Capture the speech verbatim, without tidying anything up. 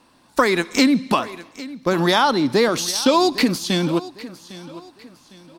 afraid of anybody. But in reality, they are so consumed with